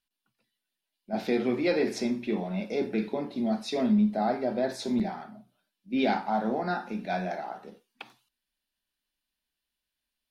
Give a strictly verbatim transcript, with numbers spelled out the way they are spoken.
La ferrovia del Sempione ebbe continuazione in Italia verso Milano, via Arona e Gallarate.